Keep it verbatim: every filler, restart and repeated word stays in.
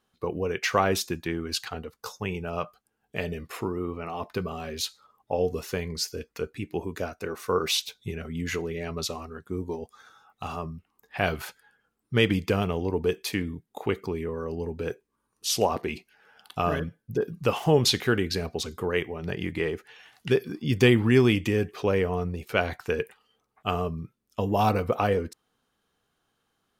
But what it tries to do is kind of clean up and improve and optimize all the things that the people who got there first, you know, usually Amazon or Google, um, have maybe done a little bit too quickly or a little bit sloppy. Um, right. the, the home security example is a great one that you gave. The, they really did play on the fact that um, a lot of IoT